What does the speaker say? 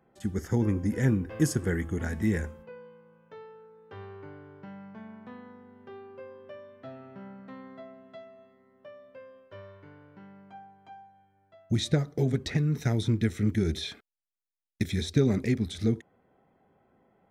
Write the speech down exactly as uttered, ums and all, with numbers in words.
withholding the end is a very good idea. We stock over ten thousand different goods. If you're still unable to locate